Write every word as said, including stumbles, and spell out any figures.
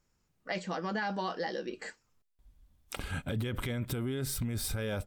egyharmadába lelövik. Egyébként Will Smith helyett